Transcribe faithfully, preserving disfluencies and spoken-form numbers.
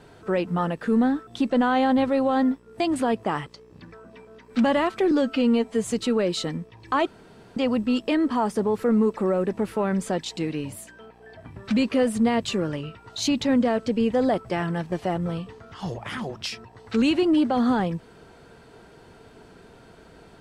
Operate Monokuma, keep an eye on everyone, things like that. But after looking at the situation, I it would be impossible for Mukuro to perform such duties. Because naturally, she turned out to be the letdown of the family. Oh, ouch. Leaving me behind